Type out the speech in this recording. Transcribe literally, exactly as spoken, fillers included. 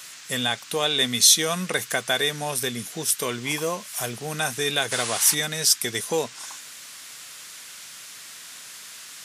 En la actual emisión rescataremos del injusto olvido algunas de las grabaciones que dejó.